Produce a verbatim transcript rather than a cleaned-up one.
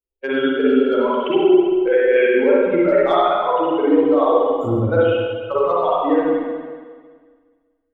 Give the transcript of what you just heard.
المطلوب دلوقتي يبقى يبعت على طول في اليوم ده على طول، بلاش ثلاث اربع ايام